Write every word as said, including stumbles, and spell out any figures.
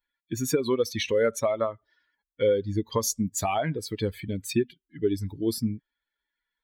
ist es ja so, dass die Steuerzahler äh, diese Kosten zahlen. Das wird ja finanziert über diesen großen